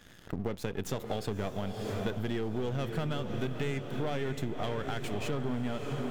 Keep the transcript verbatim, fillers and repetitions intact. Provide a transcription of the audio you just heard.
website itself also got one. That video will have come out the day prior to our actual show going out,